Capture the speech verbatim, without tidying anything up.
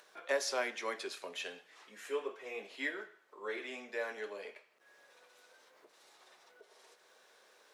S I jointus function. You feel the pain here, radiating down your leg.